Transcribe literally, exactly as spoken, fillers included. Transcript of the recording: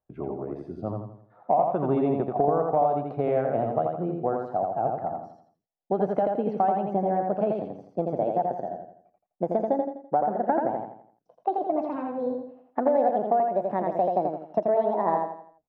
racism, often leading to poorer quality care and likely worse health outcomes. We'll discuss these findings and their implications in today's episode. Miz Simpson, welcome to the program. Thank you so much for having me. I'm really looking forward to this conversation to bring a